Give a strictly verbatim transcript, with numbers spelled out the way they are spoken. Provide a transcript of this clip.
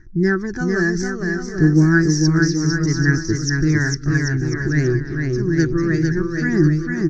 Nevertheless, the wise sorceress did not despair of finding a way to liberate her friend.